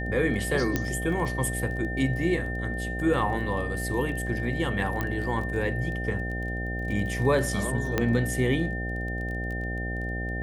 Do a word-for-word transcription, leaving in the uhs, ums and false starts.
Bah oui, mais ça, justement, je pense que ça peut aider un petit peu à rendre, c'est horrible ce que je vais dire, mais à rendre les gens un peu addicts. Et tu vois, s'ils ah sont sur une bonne série,